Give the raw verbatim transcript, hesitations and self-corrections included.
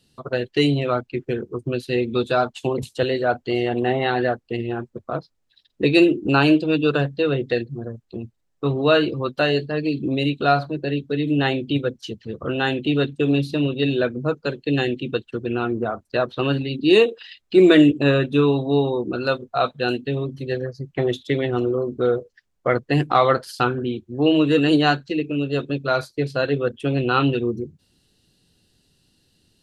और रहते ही हैं, बाकी फिर उसमें से एक दो चार छोड़ के चले जाते हैं या नए आ जाते हैं आपके पास। लेकिन नाइन्थ में जो रहते हैं वही टेंथ में रहते हैं। तो हुआ होता ये था कि मेरी क्लास में करीब करीब नाइन्टी बच्चे थे, और नाइन्टी बच्चों में से मुझे लगभग करके नाइन्टी बच्चों के नाम याद थे। आप समझ लीजिए कि मैं अ, जो वो मतलब आप जानते हो कि जैसे केमिस्ट्री में हम लोग अ, पढ़ते हैं आवर्त सारणी, वो मुझे नहीं याद थी, लेकिन मुझे अपने क्लास के सारे बच्चों के नाम जरूर।